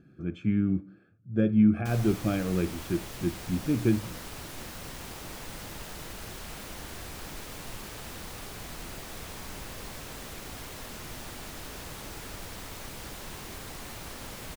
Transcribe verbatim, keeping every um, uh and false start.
that you that you had the client relationships that you think, because